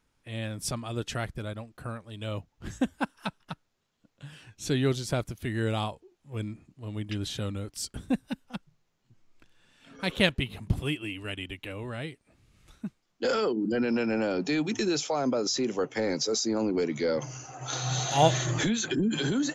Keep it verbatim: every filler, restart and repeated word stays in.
and some other track that I don't currently know. So you'll just have to figure it out when when we do the show notes. I can't be completely ready to go, right? No, no, no, no, no, no, dude. We did this flying by the seat of our pants. That's the only way to go. All, who's who, who's